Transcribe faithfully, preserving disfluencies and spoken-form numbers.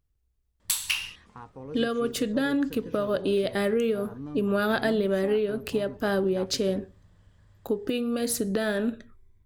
Lo mochudan kipago iye ario imwaga alim ario kia pawi achen. Kuping me Sudan